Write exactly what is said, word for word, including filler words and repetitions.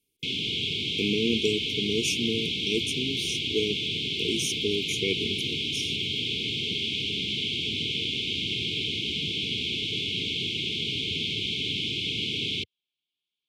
Among their promotional items were baseball trading cards.